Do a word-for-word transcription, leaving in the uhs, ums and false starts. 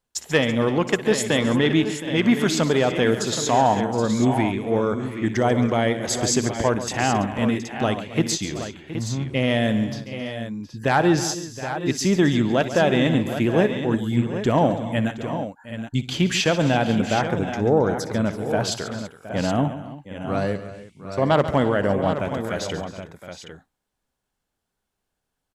thing, or look at this thing, or maybe maybe for somebody out there it's a song or a movie, or you're driving by a specific part of town and it like hits you, mm-hmm. and and that is it's either you let that in and feel it, or you don't, and don't and you keep shoving that in the back of the drawer, it's gonna fester, you know, right? So I'm at a point where I don't want that to fester.